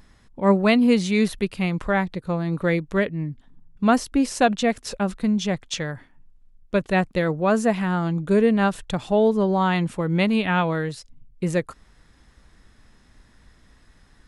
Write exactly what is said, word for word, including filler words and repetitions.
or when his use became practical in Great Britain, must be subjects of conjecture, but that there was a hound good enough to hold the line for many hours is a